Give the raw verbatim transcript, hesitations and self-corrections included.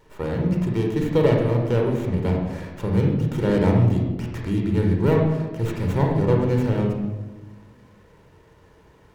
키투비의 키스터라디오 함께하고 있습니다. 저는 비투라의 남디, 비투비 민혁이고요. 계속해서 여러분의 사연